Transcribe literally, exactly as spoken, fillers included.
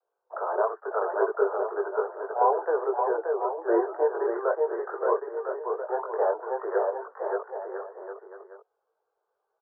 കാലാവസ്ഥ കണക്കിലെടുത്ത് കണക്കിലെടുത്ത് മൗണ്ട് എവറസ്റ്റ് ബേസ് ക്യാമ്പിലേക്കുള്ള ക്യാൻസൽ ചെയ്യാൻ